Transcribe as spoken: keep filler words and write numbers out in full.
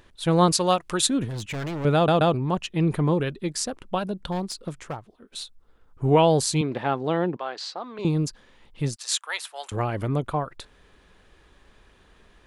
Sir Launcelot pursued his journey without much incommoded except by the taunts of travellers, who all seemed to have learned by some means his disgraceful drive in the cart.